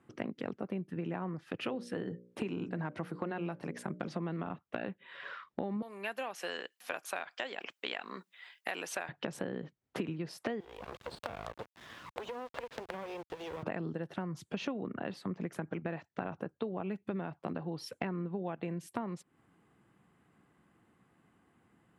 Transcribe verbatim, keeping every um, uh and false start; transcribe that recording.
helt enkelt. Att inte vilja anförtro sig till den här professionella till exempel som en möter. Och många drar sig för att söka hjälp igen. Eller söka sig till just dig för stöd. Och jag till exempel har intervjuat äldre transpersoner som till exempel berättar att ett dåligt bemötande hos en vårdinstans